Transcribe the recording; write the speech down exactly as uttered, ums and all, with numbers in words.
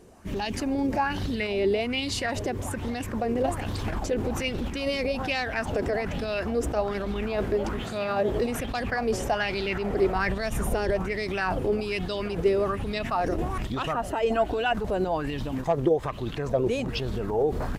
Place munca, le e lene și așteaptă să primească bani de la stat. Cel puțin tinerii chiar asta cred că nu stau în România pentru că li se par prea mici salariile din prima. Ar vrea să sară direct la o mie două mii de euro cum e afară. Așa s-a inoculat după nouăzeci, domnule. Fac două facultăți, dar nu funcționez deloc.